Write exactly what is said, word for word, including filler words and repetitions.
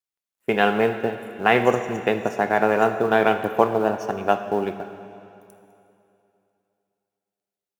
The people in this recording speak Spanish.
Finalmente, Nyborg intenta sacar adelante una gran reforma de la sanidad pública.